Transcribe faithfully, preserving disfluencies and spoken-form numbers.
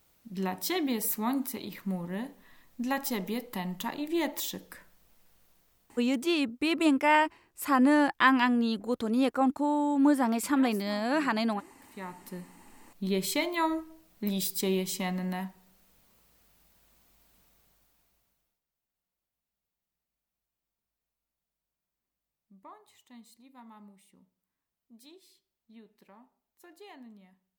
Dla Ciebie słońce i chmury, dla Ciebie tęcza i wietrzyk. बेयोदि बे बेंकआ सानो आं आंनि गथ'नि एकाउन्टखौ मोजाङै सामलायनो हानाय नङा. Kwiaty. Jesienią liście jesienne. Bądź szczęśliwa, mamusiu. Dziś, jutro, codziennie.